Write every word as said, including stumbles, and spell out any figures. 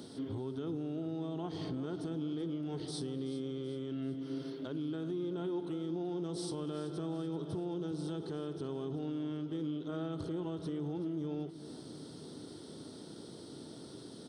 هدى ورحمة للمحسنين الذين يقيمون الصلاة ويؤتون الزكاة وهم بالآخرة هم يوقنون.